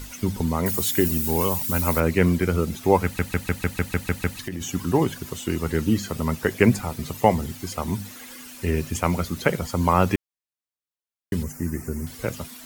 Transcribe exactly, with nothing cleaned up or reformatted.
nu på mange forskellige måder. Man har været igennem det, der hedder den store forskellige psykologiske forsøg, hvor det har vist sig, at når man gentager den, så får man ikke det samme, øh, de samme resultater, så meget det måske i virkeligheden ikke passer.